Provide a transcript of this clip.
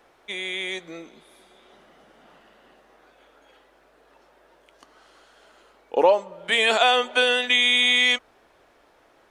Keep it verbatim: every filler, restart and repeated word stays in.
رب هب لي